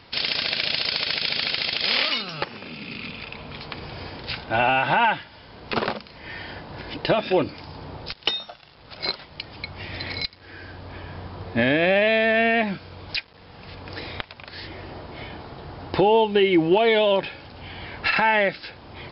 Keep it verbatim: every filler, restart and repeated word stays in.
Aha! Tough one. Uh, pull the wild half